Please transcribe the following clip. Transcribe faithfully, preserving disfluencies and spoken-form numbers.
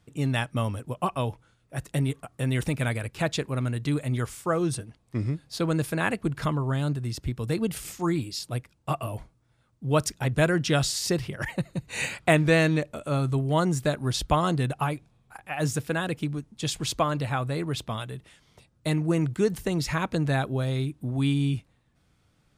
in that moment. Well, uh-oh. And, you, and you're thinking, I got to catch it, what I'm going to do, and you're frozen. Mm-hmm. So when the fanatic would come around to these people, they would freeze, like, uh-oh, what's, I better just sit here. And then uh, the ones that responded, I, as the fanatic, he would just respond to how they responded. And when good things happened that way, we